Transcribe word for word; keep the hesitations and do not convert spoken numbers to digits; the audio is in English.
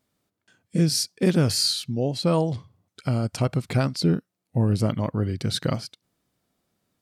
Is it a small cell uh, type of cancer, or is that not really discussed?